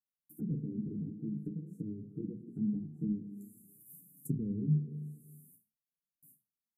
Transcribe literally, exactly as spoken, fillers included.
I guess I'm going to have to so we're just unboxing today.